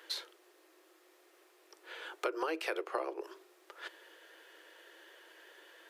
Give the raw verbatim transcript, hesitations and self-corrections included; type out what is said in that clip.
But Mike had a problem.